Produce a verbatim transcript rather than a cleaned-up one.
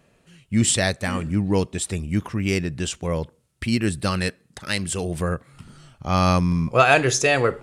You sat down, you wrote this thing, you created this world. Peter's done it times over. Um, well, I understand where